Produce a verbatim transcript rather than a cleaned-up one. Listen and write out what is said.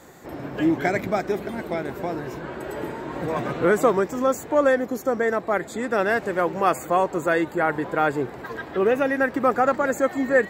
E o cara que bateu fica na quadra, é foda isso. Pessoal, muitos lances polêmicos também na partida, né? Teve algumas faltas aí que a arbitragem, pelo menos ali na arquibancada, pareceu que invertiu.